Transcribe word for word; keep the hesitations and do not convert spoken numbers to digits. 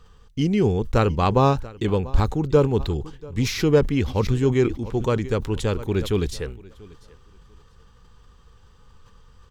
ইনিও তার বাবা এবং ঠাকুরদার মতো বিশ্বব্যাপী হঠযোগের উপকারিতা প্রচার করে চলেছেন।